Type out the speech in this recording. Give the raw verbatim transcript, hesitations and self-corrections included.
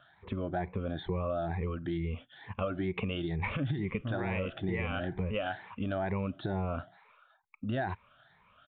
to go back to Venezuela, it would be I would be a Canadian. You could tell right. I was Canadian, yeah. right? But yeah. you know, I don't. Uh, yeah.